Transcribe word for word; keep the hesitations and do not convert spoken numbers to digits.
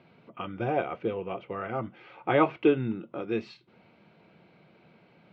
I'm there. I feel that's where I am. I often, uh, this